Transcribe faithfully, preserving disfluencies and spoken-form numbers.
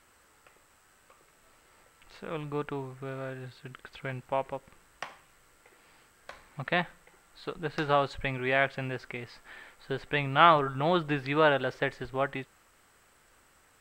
So I'll go to where is it Spring pop-up. Okay, so this is how Spring reacts in this case. So Spring now knows this U R L assets is what is